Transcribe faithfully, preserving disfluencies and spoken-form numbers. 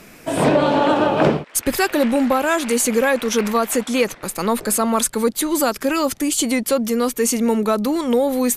Спектакль «Бумбараш» здесь играют уже двадцать лет. Постановка самарского ТЮЗа открыла в тысяча девятьсот девяносто седьмом году новую